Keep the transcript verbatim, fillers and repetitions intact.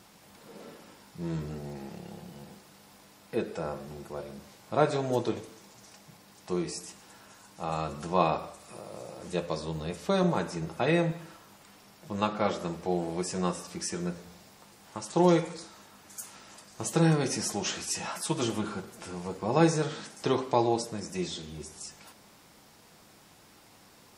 Это, мы говорим, радиомодуль, то есть два диапазона эф эм, один а эм, на каждом по восемнадцать фиксированных настроек. Настраивайте, слушайте. Отсюда же выход в эквалайзер трехполосный, здесь же есть